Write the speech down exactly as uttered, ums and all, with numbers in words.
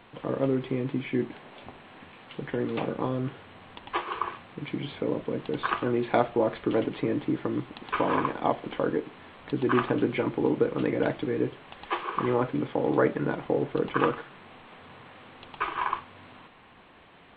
our other T N T chute. So turning the water on, which you just fill up like this. And these half blocks prevent the T N T from falling off the target, because they do tend to jump a little bit when they get activated. And you want them to fall right in that hole for it to work.